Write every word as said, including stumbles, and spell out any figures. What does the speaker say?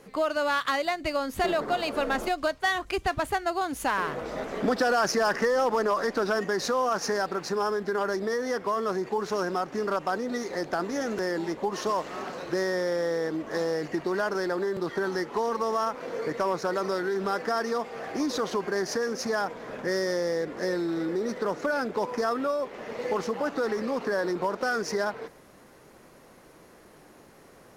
Córdoba. Adelante, Gonzalo, con la información. Contanos qué está pasando, Gonza. Muchas gracias, Geo. Bueno, esto ya empezó hace aproximadamente una hora y media con los discursos de Martín Rapanilli, eh, también del discurso del de, eh, titular de la Unión Industrial de Córdoba. Estamos hablando de Luis Macario. Hizo su presencia eh, el ministro Francos, que habló, por supuesto, de la industria, de la importancia